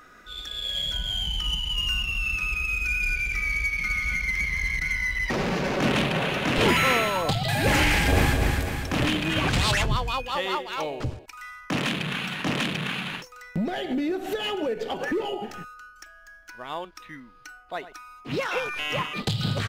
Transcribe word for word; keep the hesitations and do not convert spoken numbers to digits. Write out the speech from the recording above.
Make me a sandwich! Oh, no. Round two, fight! Yeah! Yeah.